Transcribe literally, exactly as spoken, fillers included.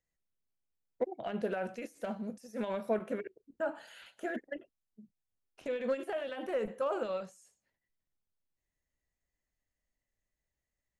Uh, ante el artista, muchísimo mejor. Qué vergüenza, qué vergüenza, qué vergüenza delante de todos.